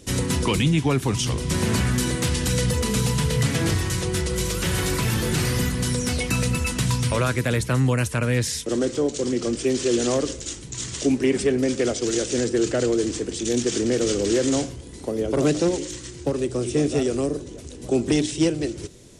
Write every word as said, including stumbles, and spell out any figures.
Con Íñigo Alfonso. Hola, ¿qué tal están? Buenas tardes. Prometo, por mi conciencia y honor, cumplir fielmente las obligaciones del cargo de vicepresidente primero del Gobierno con lealtad. Prometo, por mi conciencia y honor, cumplir fielmente